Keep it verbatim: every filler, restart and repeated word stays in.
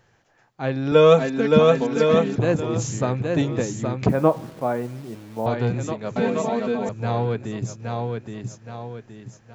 I love, I love, love. That is something that you cannot find in modern Singapore nowadays, nowadays, nowadays.